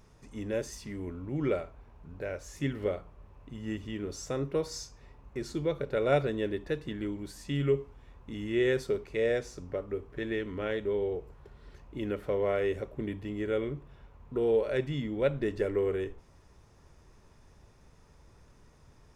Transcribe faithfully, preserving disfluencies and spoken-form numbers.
Inacio Lula da Silva yehino Santos e subaka talata nyande tati lewru silo yeso kes baddo Pele maydo ina fawaye hakkunde dingiral do adi wadde jalore